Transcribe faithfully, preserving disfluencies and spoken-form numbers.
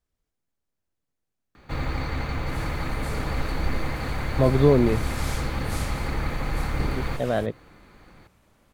مقدوني. عيب عليك.